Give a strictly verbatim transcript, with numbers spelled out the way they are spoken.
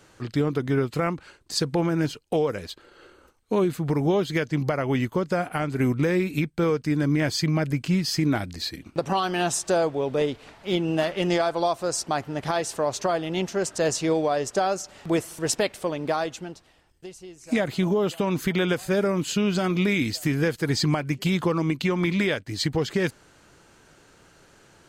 βελτιών τον κύριο Τραμπ τις επόμενες ώρες. Ο υφυπουργός για την παραγωγικότητα, Άντριου Λέι, είπε ότι είναι μια σημαντική συνάντηση. The Prime Minister will be in in the Oval Office making the case for Australian interests as he always does with respectful engagement. Η αρχηγός των φιλελευθέρων Σούζαν Λί στη δεύτερη σημαντική οικονομική ομιλία της υποσχέθηκε